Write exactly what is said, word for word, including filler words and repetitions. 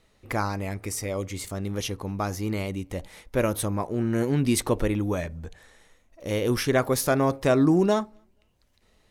cane, anche se oggi si fanno invece con basi inedite, però insomma un, un disco per il web. E uscirà questa notte a Luna.